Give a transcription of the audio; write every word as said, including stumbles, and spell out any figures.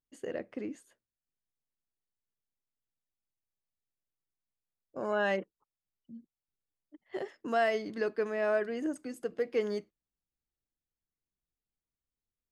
¿Será Chris? Ay, May, lo que me daba risa es que usted pequeñito.